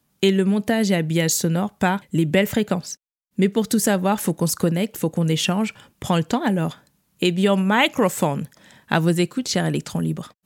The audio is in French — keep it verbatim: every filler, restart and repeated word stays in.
et le montage et habillage sonore par les belles fréquences. Mais pour tout savoir, faut qu'on se connecte, faut qu'on échange. Prends le temps alors. Et bien, microphone. À vos écoutes, chers électrons libres.